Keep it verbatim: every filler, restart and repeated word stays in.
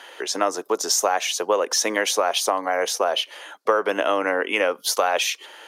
And I was like, what's a slash? She said, well, like singer slash songwriter slash bourbon owner, you know, slash